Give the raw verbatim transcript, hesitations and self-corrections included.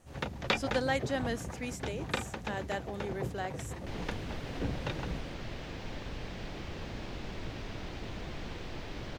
So the light gem is three states. Uh, that only reflects.